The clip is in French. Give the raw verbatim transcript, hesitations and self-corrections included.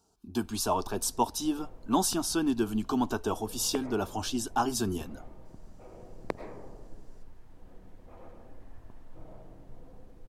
Depuis sa retraite sportive, l'ancien Sun est devenu commentateur officiel de la franchise arizonienne.